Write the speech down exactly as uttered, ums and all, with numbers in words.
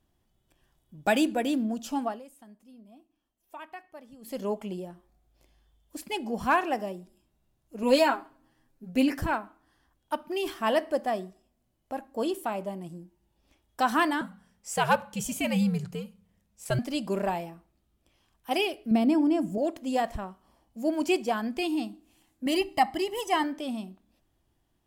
बड़ी बड़ी मूंछों वाले संतरी ने फाटक पर ही उसे रोक लिया। उसने गुहार लगाई, रोया, बिलखा, अपनी हालत बताई, पर कोई फायदा नहीं। कहा ना साहब किसी से नहीं मिलते। संतरी गुर्राया। अरे मैंने उन्हें वोट दिया था, वो मुझे जानते हैं, मेरी टपरी भी जानते हैं।